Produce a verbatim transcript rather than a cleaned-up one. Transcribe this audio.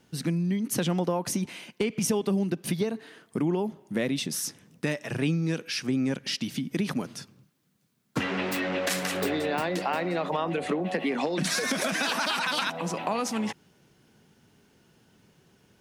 zwanzig neunzehn schon mal da gewesen. Episode hundertvier. Rulo, wer ist es? Der Ringer, Schwinger, Stifi Reichmuth. Wie eine, eine nach dem anderen Front hat, ihr Holz. Also alles, was ich